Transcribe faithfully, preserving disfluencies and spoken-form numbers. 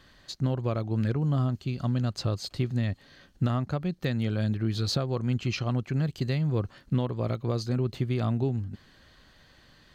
Նոր վարագումներու նահանգի ամենացած թիվն է։ Նահանգապետ Դենիել Էնդրյուզը ասա, որ մինչ իշխանություններ գիտեին, որ նոր վարակվածներու թիվի անգում